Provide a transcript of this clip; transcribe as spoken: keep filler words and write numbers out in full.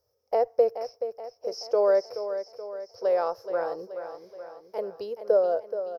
epic, epic historic, historic playoff run, run, run and beat the, the